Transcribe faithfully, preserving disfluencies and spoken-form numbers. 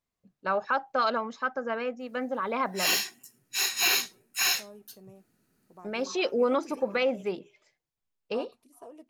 لو حاطه لو مش حاطه زبادي بنزل عليها بلبن. طيب تمام. وبعدين ماشي، ونص بيحطوا زيت كوبايه ولا ايه؟ زيت. اه ايه، كنت لسه اقول لك